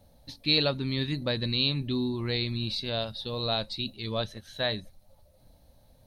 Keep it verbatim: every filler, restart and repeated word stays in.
Scale of the music by the name Do Re Mi Fa Sol La Ti, a voice exercise.